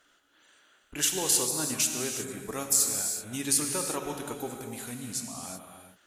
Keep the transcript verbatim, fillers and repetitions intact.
Пришло осознание, что эта вибрация не результат работы какого-то механизма, а